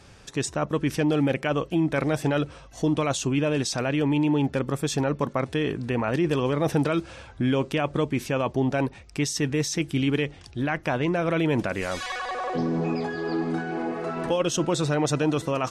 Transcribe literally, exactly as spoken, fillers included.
que está propiciando el mercado internacional junto a la subida del salario mínimo interprofesional por parte de Madrid. El Gobierno central lo que ha propiciado, apuntan, que se desequilibre la cadena agroalimentaria. Por supuesto, estaremos atentos toda la